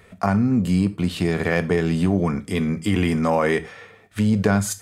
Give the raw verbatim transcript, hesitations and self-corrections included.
angebliche Rebellion in Illinois, wie das